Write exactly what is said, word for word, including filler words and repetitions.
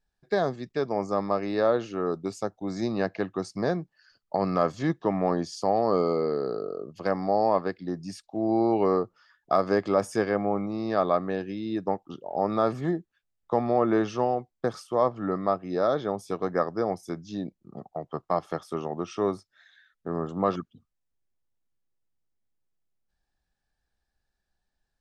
Été invité dans un mariage euh, de sa cousine il y a quelques semaines. On a vu comment ils sont euh, vraiment avec les discours, euh, avec la cérémonie à la mairie. Donc, on a vu comment les gens perçoivent le mariage et on s'est regardé, on s'est dit, on ne peut pas faire ce genre de choses. Euh, moi, je...